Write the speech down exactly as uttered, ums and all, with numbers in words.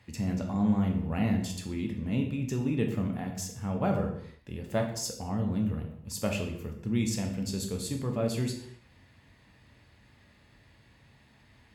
Tan's online rant tweet may be deleted from X, however, the effects are lingering, especially for three San Francisco supervisors